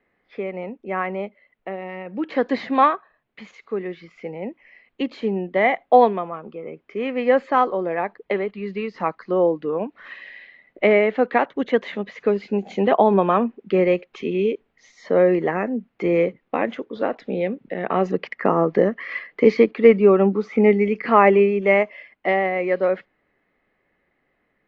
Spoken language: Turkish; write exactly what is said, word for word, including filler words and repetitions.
Türkiye'nin yani eee, bu çatışma psikolojisinin içinde olmamam gerektiği ve yasal olarak evet yüzde yüz haklı olduğum eee, fakat bu çatışma psikolojisinin içinde olmamam gerektiği söylendi. Ben çok uzatmayayım. Eee, az vakit kaldı. Teşekkür ediyorum bu sinirlilik haliyle eee, ya da öf